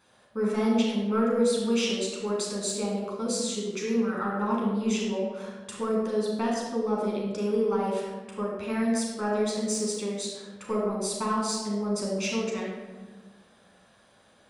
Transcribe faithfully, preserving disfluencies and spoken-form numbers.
Revenge and murderous wishes towards those standing closest to the dreamer are not unusual, toward those best beloved in daily life, toward parents, brothers, and sisters, toward one's spouse and one's own children.